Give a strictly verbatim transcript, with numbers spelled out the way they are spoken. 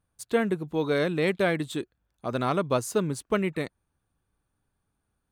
Bus ஸ்டாண்டுக்கு போக late ஆயிடுச்சு, அதனால பஸ்ஸ மிஸ் பண்ணிட்டேன்.